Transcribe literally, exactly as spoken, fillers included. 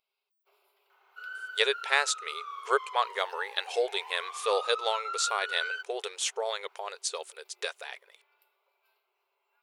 Yet it passed me, gripped Montgomery, and holding him, fell headlong beside him and pulled him sprawling upon itself in its death agony.